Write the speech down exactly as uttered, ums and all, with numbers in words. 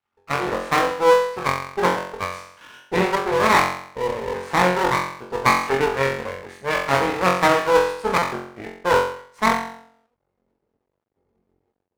あるいは細胞質が膨らんでます。ということは、えー、細胞膜とかセルメンブレンですね、あるいは細胞質膜っていうと、